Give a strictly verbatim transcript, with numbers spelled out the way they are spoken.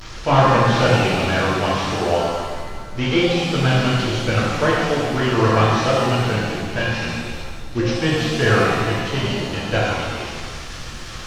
Far from settling the matter once for all, the eighteenth Amendment has been a frightful breeder of unsettlement and contention, which bids fair to continue indefinitely.